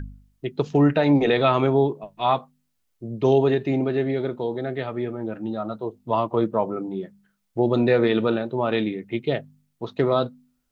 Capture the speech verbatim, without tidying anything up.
एक तो full time मिलेगा हमें वो। आप दो बजे तीन बजे भी अगर कहोगे ना कि अभी हमें घर नहीं जाना, तो वहाँ कोई प्रॉब्लम नहीं है। वो बंदे अवेलेबल हैं तुम्हारे लिए, ठीक है। उसके बाद